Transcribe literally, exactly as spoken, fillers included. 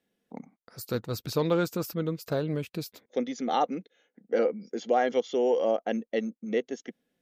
Hast du etwas Besonderes, das du mit uns teilen möchtest? Von diesem Abend, äh, es war einfach so äh, ein, ein nettes Ge